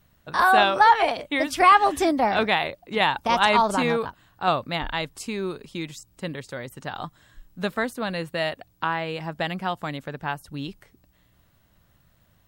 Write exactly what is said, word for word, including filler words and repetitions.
Oh, so, love it. The travel Tinder. Okay, yeah. That's well, I all have about two, hookup. Oh, man, I have two huge Tinder stories to tell. The first one is that I have been in California for the past week.